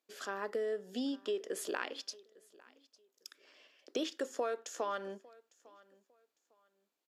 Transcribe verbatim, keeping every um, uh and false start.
Frage, wie geht es leicht? Dicht gefolgt von